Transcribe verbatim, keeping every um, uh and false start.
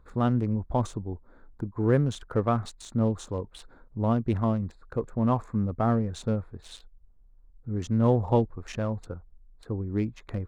If landing were possible, the grimmest crevassed snow slopes lie behind to cut one off from the barrier surface. There is no hope of shelter till we reach Cape